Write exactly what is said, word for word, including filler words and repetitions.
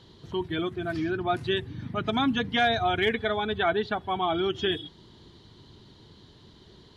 અશોક ગેહલોત તેના નિવેદન બાદ જે તમામ જગ્યાએ રેડ કરવાને જે આદેશ આપવામાં આવ્યો છે